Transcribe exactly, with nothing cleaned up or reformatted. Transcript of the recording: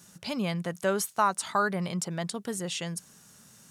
opinion that those thoughts harden into mental positions